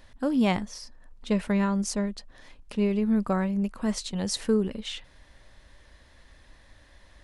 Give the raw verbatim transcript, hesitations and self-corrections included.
"Oh yes," Geoffrey answered, clearly regarding the question as foolish.